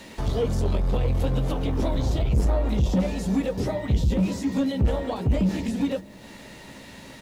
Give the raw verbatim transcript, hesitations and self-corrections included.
So I quake for the fucking proteges, proteges, we the proteges, you gonna know our name, because we the